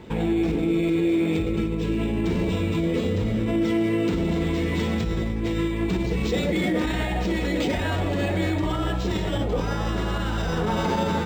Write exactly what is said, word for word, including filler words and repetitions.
Take it back to the cattle, everyone, in a while.